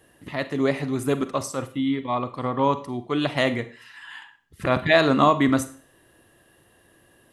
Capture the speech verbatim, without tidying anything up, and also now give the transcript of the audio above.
حياة الواحد وازاي بتأثر فيه وعلى قراراته وكل حاجة. ففعلا اه بيمس